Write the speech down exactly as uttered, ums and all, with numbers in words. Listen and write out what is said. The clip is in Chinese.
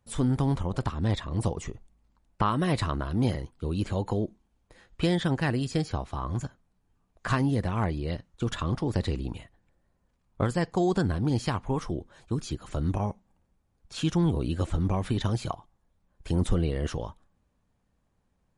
村东头的大卖场走去。大卖场南面有一条沟，边上盖了一间小房子，看夜的二爷就常住在这里面。而在沟的南面下坡处有几个坟包，其中有一个坟包非常小，听村里人说，